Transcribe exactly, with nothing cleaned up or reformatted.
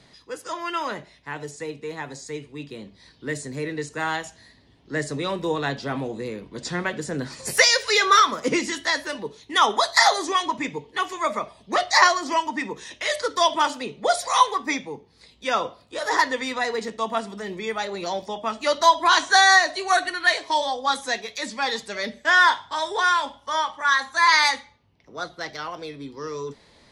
What's going on? Have a safe day. Have a safe weekend. Listen, Hate in Disguise. Listen, we don't do all that drama over here. Return back to sender. Say it for your mama. It's just that simple. No, what the hell is wrong with people? No, for real, for real. What the hell is wrong with people? It's the thought process of me. What's wrong with people? Yo, you ever had to reevaluate your thought process, but then reevaluate your own thought process? Your thought process! You working today? Hold on one second. It's registering. Hold on. Thought process. One second. I don't mean to be rude.